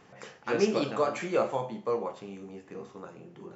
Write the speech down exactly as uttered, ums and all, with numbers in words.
I mean if got three or four people watching you means they also nothing to do lah